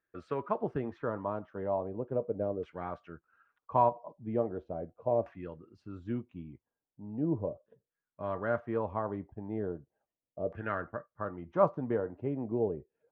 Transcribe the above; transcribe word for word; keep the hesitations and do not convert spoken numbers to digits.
So a couple things here on Montreal. I mean, looking up and down this roster, Caul- the younger side, Caulfield, Suzuki, Newhook, uh, Raphael Harvey Pinard, uh, Pinard, pardon me, Justin Barrett, and Caden Gooley.